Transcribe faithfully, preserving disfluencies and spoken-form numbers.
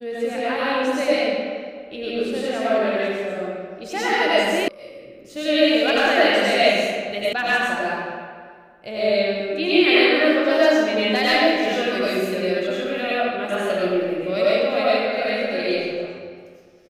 Yo decía, ay, no sé, y yo ya voy a ver esto. Y ya la pensé, yo le dije, basta de estrés, basta. Eh, tiene algunas cosas mentales que yo no coincido, yo creo más acerca de esto, esto, esto, esto y esto.